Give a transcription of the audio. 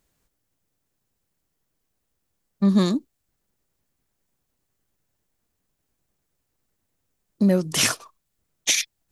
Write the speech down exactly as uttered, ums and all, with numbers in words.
Uhum. Meu Deus.